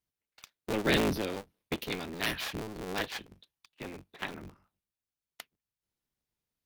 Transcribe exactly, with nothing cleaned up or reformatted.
Lorenzo became a national legend in Panama.